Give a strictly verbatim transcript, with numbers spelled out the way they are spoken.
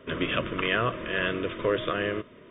to be helping me out, and of course I am